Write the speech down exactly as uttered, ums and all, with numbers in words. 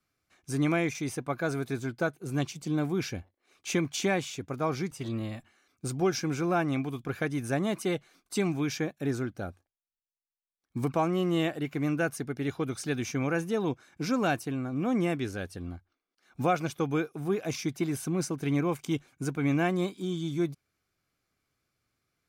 Занимающиеся показывают результат значительно выше. Чем чаще, продолжительнее, с большим желанием будут проходить занятия, тем выше результат. Выполнение рекомендаций по переходу к следующему разделу желательно, но не обязательно. Важно, чтобы вы ощутили смысл тренировки запоминания и ее